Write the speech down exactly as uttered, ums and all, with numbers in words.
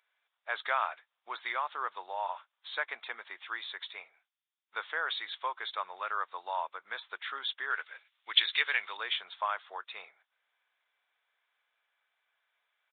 As God was the author of the law, Second Timothy three sixteen. The Pharisees focused on the letter of the law but missed the true spirit of it, which is given in Galatians five fourteen.